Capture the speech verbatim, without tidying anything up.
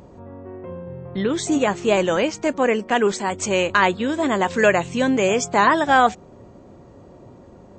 Lucy hacia el oeste por el Calus H, ayudan a la floración de esta alga